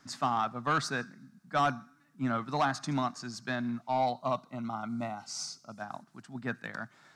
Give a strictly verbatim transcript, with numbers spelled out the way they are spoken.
five, a verse that God, you know, over the last two months has been all up in my mess about, which we'll get there.